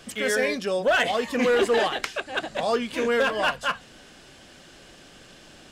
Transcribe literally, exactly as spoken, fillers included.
Chris Angel, right. all you can wear is a watch. All you can wear is a watch.